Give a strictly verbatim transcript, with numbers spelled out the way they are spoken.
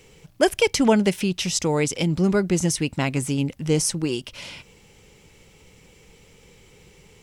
Let's get to one of the feature stories in Bloomberg Businessweek magazine this week.